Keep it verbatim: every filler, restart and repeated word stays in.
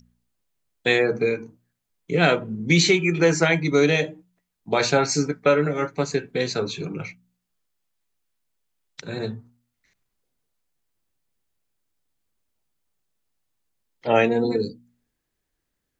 Evet, evet. Ya bir şekilde sanki böyle başarısızlıklarını örtbas etmeye çalışıyorlar. Evet, aynen öyle.